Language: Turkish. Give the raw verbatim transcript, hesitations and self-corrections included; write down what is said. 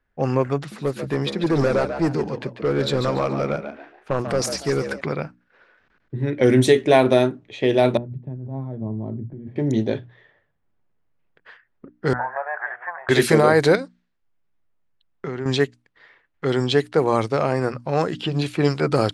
Onun adı da Fluffy demişti. Bir de meraklıydı o tip böyle canavarlara, fantastik yaratıklara. Hı, Örümceklerden, şeylerden bir tane daha hayvan vardı. Griffin miydi? Ö- Griffin Şaşırdım. ayrı, örümcek örümcek de vardı aynen. Ama ikinci filmde daha